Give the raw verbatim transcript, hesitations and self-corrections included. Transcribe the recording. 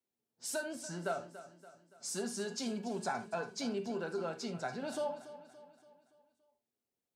升值的实时进一步展呃进一步的这个进展，就是说